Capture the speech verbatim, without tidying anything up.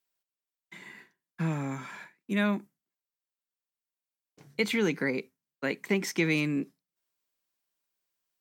Uh, you know, it's really great. Like Thanksgiving